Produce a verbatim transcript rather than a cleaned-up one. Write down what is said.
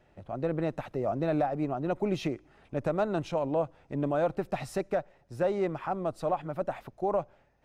وعندنا البنيه التحتيه وعندنا اللاعبين وعندنا كل شيء. نتمنى ان شاء الله ان ميار تفتح السكه زي محمد صلاح ما فتح في الكوره